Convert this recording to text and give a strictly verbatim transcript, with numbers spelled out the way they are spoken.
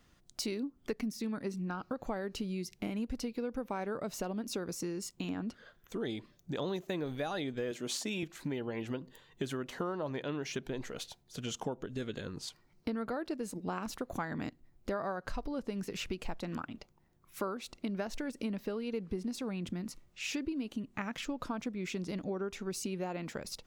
Two, the consumer is not required to use any particular provider of settlement services. And three, the only thing of value that is received from the arrangement is a return on the ownership interest, such as corporate dividends. In regard to this last requirement, there are a couple of things that should be kept in mind. First, investors in affiliated business arrangements should be making actual contributions in order to receive that interest.